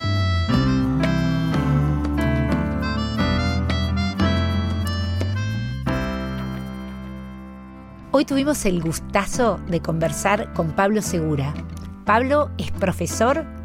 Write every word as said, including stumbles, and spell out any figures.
Hoy tuvimos el gustazo de conversar con Pablo Segura. Pablo es profesor